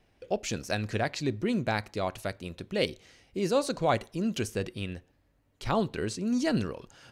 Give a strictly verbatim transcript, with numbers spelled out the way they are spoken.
options and could actually bring back the artifact into play. He is also quite interested in counters in general.